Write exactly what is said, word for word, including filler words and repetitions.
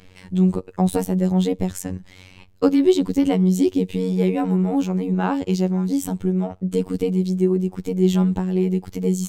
Donc en soi, ça dérangeait personne. Au début, j'écoutais de la musique et puis il y a eu un moment où j'en ai eu marre et j'avais envie simplement d'écouter des vidéos, d'écouter des gens me parler, d'écouter des